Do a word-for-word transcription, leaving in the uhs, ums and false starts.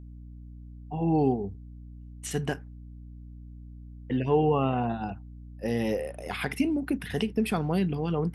اوه، تصدق اللي هو آه، حاجتين ممكن تخليك تمشي على المايه، اللي هو لو